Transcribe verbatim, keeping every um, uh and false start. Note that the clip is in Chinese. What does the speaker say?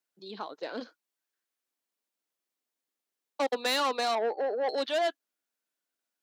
你好这样。哦，没有没有，我我我我觉得